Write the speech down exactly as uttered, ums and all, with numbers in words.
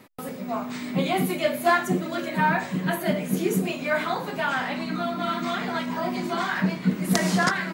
And yes, to get zapped and look at her, I said, excuse me, you're a hell of a guy. I mean, blah, blah, blah. You're like, elegant guy. I mean,